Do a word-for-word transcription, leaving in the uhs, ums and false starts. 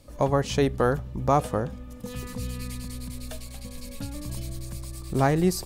of our shaper buffer, lightly